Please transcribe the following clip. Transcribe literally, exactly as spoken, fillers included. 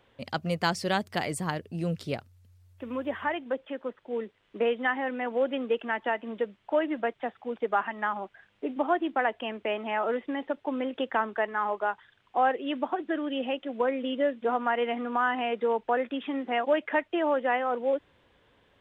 अपने तासुरात का इजहार यूं किया कि मुझे हर एक बच्चे को स्कूल भेजना है और मैं वो दिन देखना चाहती हूँ जब कोई भी बच्चा स्कूल से बाहर ना हो। एक बहुत ही बड़ा कैंपेन है और उसमें सबको मिल के काम करना होगा और ये बहुत ज़रूरी है कि वर्ल्ड लीडर्स जो हमारे रहनुमा है, जो पॉलिटिशियंस है, वो इकट्ठे हो जाए और वो